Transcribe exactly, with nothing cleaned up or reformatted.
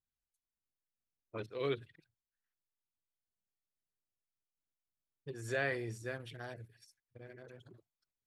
هتقول ازاي ازاي مش عارف.